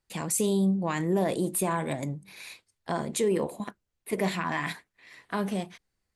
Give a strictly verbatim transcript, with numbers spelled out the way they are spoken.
调薪玩乐一家人，呃，就有画这个好啦。OK。